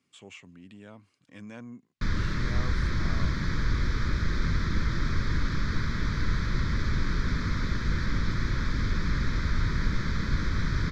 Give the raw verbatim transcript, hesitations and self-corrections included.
social media. And then we have